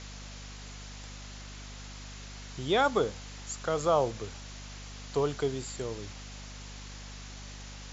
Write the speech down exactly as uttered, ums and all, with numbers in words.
Я бы сказал бы только веселый.